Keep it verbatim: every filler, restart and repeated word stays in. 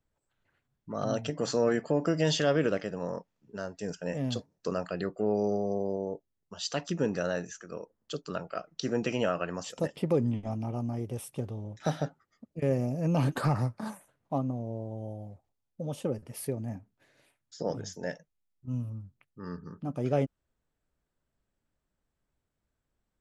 まあ結構そういう航空券調べるだけでも、なんていうんですかね、ちょっええ。となんか旅行、まあした気分ではないですけど、ちょっとなんか気分的には上がりますよね。した気分にはならないですけど、ええ、なんかあのー面白いですよね。そうでええ、すね。うん。うんうん。なんか意外